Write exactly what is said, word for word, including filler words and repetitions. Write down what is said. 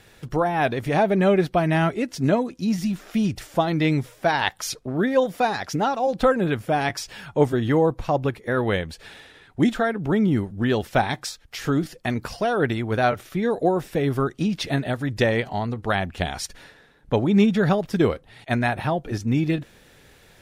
Brad, if you haven't noticed by now, it's no easy feat finding facts, real facts, not alternative facts, over your public airwaves. We try to bring you real facts, truth, and clarity without fear or favor each and every day on the BradCast. But we need your help to do it, and that help is needed